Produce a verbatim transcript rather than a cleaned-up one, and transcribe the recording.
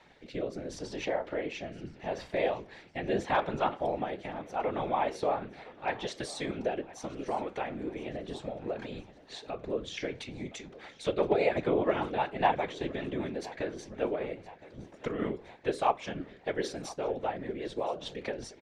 He feels, and the sister share operation has failed. And this happens on all my accounts. I don't know why, so I'm, I just assumed that it's something's wrong with iMovie, and it just won't let me upload straight to YouTube. So the way I go around that, and I've actually been doing this because the way through this option ever since the old iMovie as well, just because